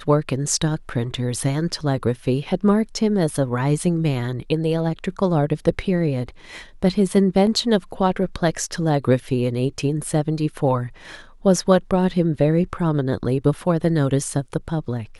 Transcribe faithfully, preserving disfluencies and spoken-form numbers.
work in stock printers and telegraphy had marked him as a rising man in the electrical art of the period, but his invention of quadruplex telegraphy in eighteen seventy-four was what brought him very prominently before the notice of the public.